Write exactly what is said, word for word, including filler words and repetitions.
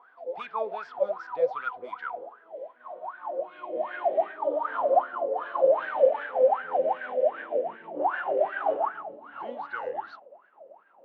People this once desolate region. These days,